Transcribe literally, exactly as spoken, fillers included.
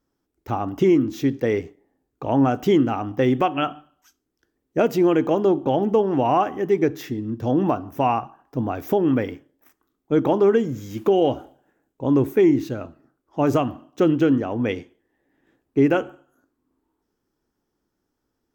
談天說地，講下天南地北啦。有一次我哋講到廣東話一啲嘅傳統文化同埋風味，我哋講到啲兒歌啊，講到非常開心，津津有味。記得